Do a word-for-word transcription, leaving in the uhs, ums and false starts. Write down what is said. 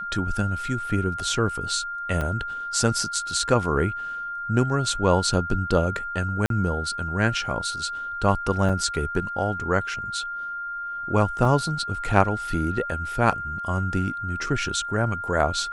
to within a few feet of the surface, and, since its discovery, numerous wells have been dug and windmills and ranch houses dot the landscape in all directions, while thousands of cattle feed and fatten on the nutritious gramma grass